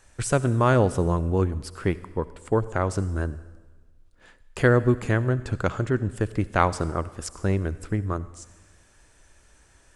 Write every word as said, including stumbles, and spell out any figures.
For seven miles along Williams Creek worked four thousand men. Caribou Cameron took one hundred fifty thousand out of his claim in three months.